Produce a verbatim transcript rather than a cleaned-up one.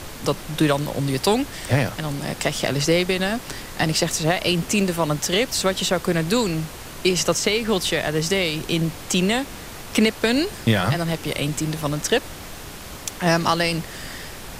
Dat doe je dan onder je tong. Ja, ja. En dan uh, krijg je L S D binnen. En ik zeg dus, hè, een tiende van een trip. Dus wat je zou kunnen doen, is dat zegeltje L S D in tienen knippen. Ja. En dan heb je een tiende van een trip. Um, alleen,